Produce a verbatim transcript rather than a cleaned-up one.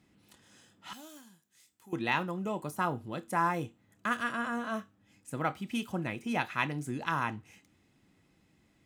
พูดแล้วน้องโดก็เศร้าหัวใจอ่ะอ่ะอ่ะอ่ะสำหรับพี่ๆคนไหนที่อยากหาหนังสืออ่าน